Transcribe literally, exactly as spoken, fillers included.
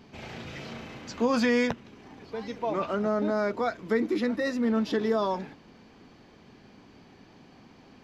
Scusi? Senti po'. No, non, qua, venti centesimi non ce li ho.